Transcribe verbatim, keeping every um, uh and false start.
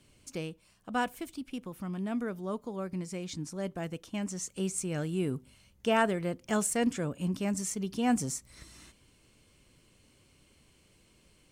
Day, about fifty people from a number of local organizations led by the Kansas A C L U gathered at El Centro in Kansas City, Kansas.